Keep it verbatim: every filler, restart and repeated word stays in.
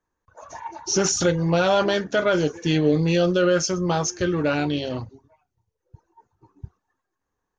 Es extremadamente radioactivo, un millón de veces más que el uranio.